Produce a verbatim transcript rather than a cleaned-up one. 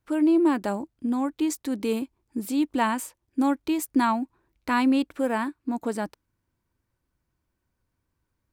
फोरनि मादाव north east today, जी प्लास, north east now, time एइटफोरा मख'जाथाव।